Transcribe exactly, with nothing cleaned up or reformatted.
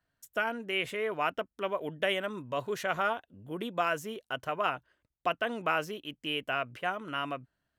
पाकिस्तान्देशे वातप्लव उड्डयनं बहुशः गुडिबाज़ि अथवा पतङ्ग्बाज़ि इत्येताभ्यां नामभिः